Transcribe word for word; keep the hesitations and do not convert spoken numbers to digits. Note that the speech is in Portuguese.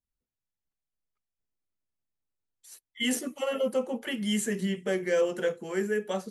Isso quando eu não tô com preguiça de pegar outra coisa e passo